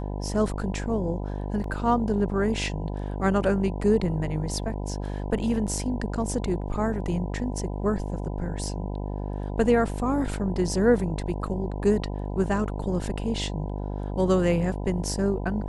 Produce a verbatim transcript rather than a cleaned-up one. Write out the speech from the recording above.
self-control, and calm deliberation are not only good in many respects, but even seem to constitute part of the intrinsic worth of the person. But they are far from deserving to be called good without qualification, although they have been so un-